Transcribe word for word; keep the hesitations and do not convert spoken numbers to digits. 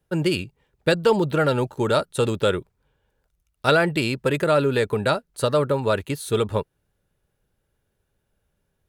మంది పెద్ద ముద్రణను కూడా చదువుతారు, అలాంటి పరికరాలు లేకుండా చదవటం వారికి సులభం.